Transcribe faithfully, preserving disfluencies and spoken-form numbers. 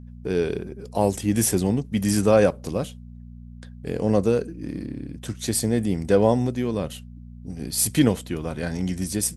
E, altı yedi sezonluk bir dizi daha yaptılar. E, ona da e, Türkçesi ne diyeyim? Devam mı diyorlar? E, spin-off diyorlar. Yani İngilizcesi